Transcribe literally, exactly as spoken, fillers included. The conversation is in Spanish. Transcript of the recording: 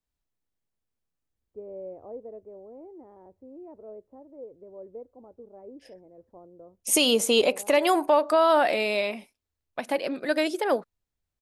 Que, oye, pero qué buena, sí, aprovechar de, de volver como a tus raíces en el fondo. Sí, sí, ¿Verdad? extraño un poco. Eh, estaría- lo que dijiste me gusta.